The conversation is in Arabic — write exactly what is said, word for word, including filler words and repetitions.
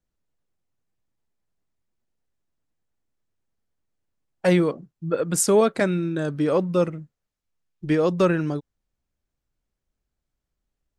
ايوه، ب- بس هو كان بيقدر بيقدر المجهود.